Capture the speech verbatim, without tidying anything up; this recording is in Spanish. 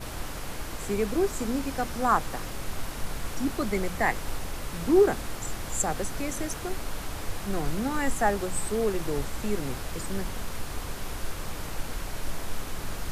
Cerebro significa plata, tipo de metal. Dura, ¿sabes qué es esto? No, no es algo sólido o firme, es una